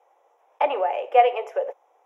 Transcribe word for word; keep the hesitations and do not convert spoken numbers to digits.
Anyway, getting into it.